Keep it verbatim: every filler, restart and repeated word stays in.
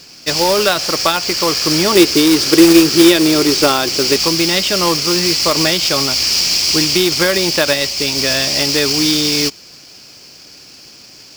The whole Astro Particle community is bringing here new results. The combination of those information will be very interesting, uh, and uh, we